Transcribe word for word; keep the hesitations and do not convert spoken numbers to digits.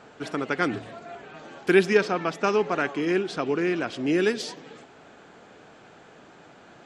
Le están atacando. Tres días han bastado para que él saboree las mieles